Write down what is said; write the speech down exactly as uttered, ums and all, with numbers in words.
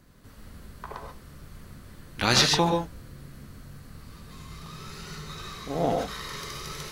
ラジコン？おう。